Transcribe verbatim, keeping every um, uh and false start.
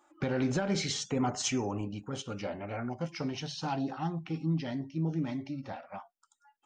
Per realizzare sistemazioni di questo genere erano perciò necessari anche ingenti movimenti di terra.